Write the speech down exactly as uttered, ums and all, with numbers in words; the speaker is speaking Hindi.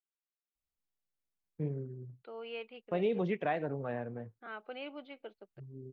हम्म। तो ये ठीक पनीर रहेगा। भुर्जी ट्राई करूंगा यार मैं। हाँ, पनीर भुर्जी कर सकते